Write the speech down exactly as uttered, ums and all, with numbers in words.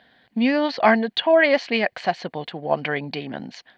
Mules are notoriously accessible to wandering demons,